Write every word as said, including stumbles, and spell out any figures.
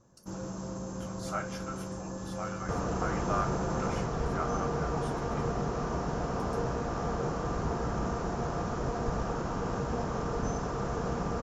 Zur Zeitschrift wurden zahlreiche Beilagen unterschiedlicher Art herausgegeben.